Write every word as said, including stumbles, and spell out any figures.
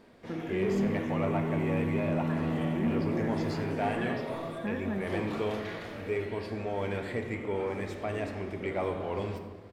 que se mejora la calidad de vida de la gente. En los últimos sesenta años, el incremento del consumo energético en España se ha multiplicado por once.